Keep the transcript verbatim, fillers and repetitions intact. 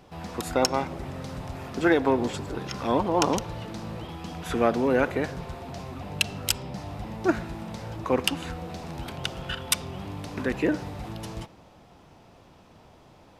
Podstawa. Czekaj, bo muszę... O, o, no. Suwadło jakie? Korpus. Dekiel.